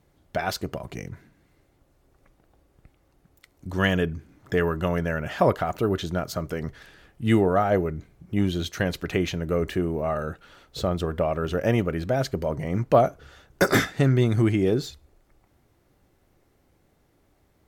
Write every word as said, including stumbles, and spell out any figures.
basketball game. Granted, they were going there in a helicopter, which is not something you or I would use as transportation to go to our sons or daughters or anybody's basketball game. But him being who he is,